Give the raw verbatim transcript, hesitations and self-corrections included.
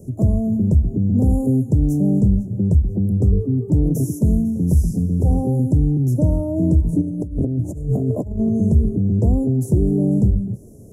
Since I told you I only want to learn